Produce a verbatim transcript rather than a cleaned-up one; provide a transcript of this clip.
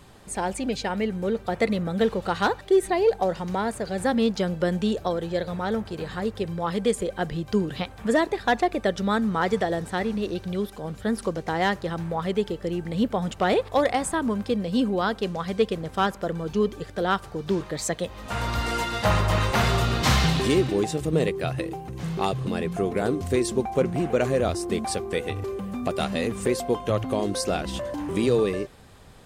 सालसी में शामिल मुल्क कतर ने मंगल को कहा कि इसराइल और हमास गजा में जंगबंदी और यरगमालों की रिहाई के मुआहदे से अभी दूर हैं। वजारत खारजा के तर्जुमान माजिद अल अंसारी ने एक न्यूज कॉन्फ्रेंस को बताया कि हम मुआहदे के करीब नहीं पहुंच पाए और ऐसा मुमकिन नहीं हुआ कि मुआहदे के निफाज पर मौजूद इख्तलाफ को दूर कर सकें। ये वॉइस ऑफ अमेरिका है। आप हमारे प्रोग्राम फेसबुक पर भी बराह रास्त देख सकते हैं। पता है Facebook dot com slash V O ए